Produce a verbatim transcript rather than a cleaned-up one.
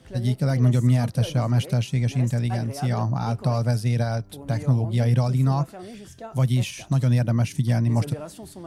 Egyik legnagyobb nyertese a mesterséges intelligencia által vezérelt technológiai rallinak, vagyis nagyon érdemes figyelni most